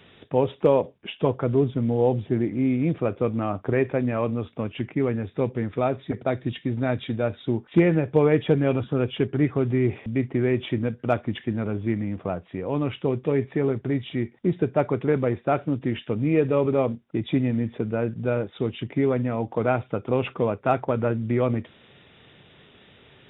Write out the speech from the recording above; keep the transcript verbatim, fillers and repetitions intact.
posto, što kad uzmemo u obzir i inflatorna kretanja, odnosno očekivanja stope inflacije, praktički znači da su cijene povećane, odnosno da će prihodi biti veći praktički na razini inflacije. Ono što u toj cijeloj priči isto tako treba istaknuti, što nije dobro, je činjenica da, da su očekivanja oko rasta troškova takva da bi oni